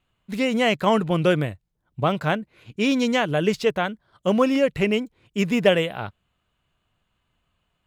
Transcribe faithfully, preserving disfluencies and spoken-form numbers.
ᱜᱮ ᱤᱧᱟᱜ ᱮᱠᱟᱣᱩᱱᱴ ᱵᱚᱱᱫᱚᱭ ᱢᱮ, ᱵᱟᱝᱠᱷᱟᱱ ᱤᱧ ᱤᱧᱟᱜ ᱞᱟᱹᱞᱤᱥ ᱪᱮᱛᱟᱱ ᱟᱹᱢᱟᱹᱞᱤᱭᱟᱹ ᱴᱷᱮᱱᱤᱧ ᱤᱫᱤ ᱫᱟᱲᱮᱭᱟᱜᱼᱟ ᱾